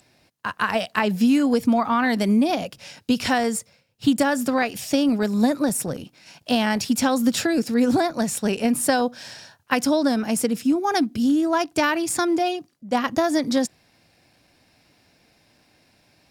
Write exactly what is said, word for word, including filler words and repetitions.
I, I view with more honor than Nick, because he does the right thing relentlessly and he tells the truth relentlessly. And so I told him, I said, if you want to be like Daddy someday, that doesn't just